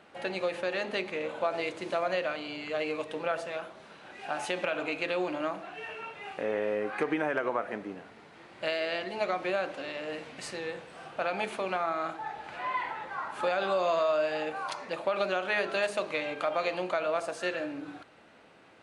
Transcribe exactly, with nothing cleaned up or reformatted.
Técnico diferente que juegan de distinta manera y hay que acostumbrarse a, a siempre a lo que quiere uno, ¿no? Eh, ¿Qué opinas de la Copa Argentina? Eh, lindo campeonato. Eh, ese, para mí fue una fue algo eh, de jugar contra River y todo eso que capaz que nunca lo vas a hacer en